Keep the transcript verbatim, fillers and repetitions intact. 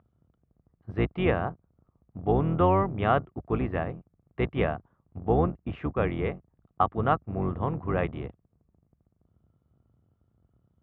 যেতিয়া বণ্ডৰ ম্যাদ উকলি যায়, তেতিয়া বণ্ড ইছ্যুকাৰীয়ে আপোনাক মূলধন ঘূৰাই দিয়ে।